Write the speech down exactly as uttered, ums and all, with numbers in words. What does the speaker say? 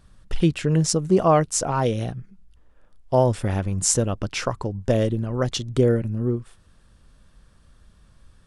Patroness of the arts I am, all for having set up a truckle bed in a wretched garret in the roof.